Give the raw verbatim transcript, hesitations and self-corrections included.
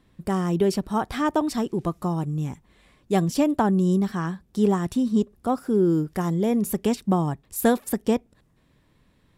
กายโดยเฉพาะถ้าต้องใช้อุปกรณ์เนี่ยอย่างเช่นตอนนี้นะคะกีฬาที่ฮิตก็คือการเล่นสเก็ตบอร์ดเซิร์ฟสเก็ต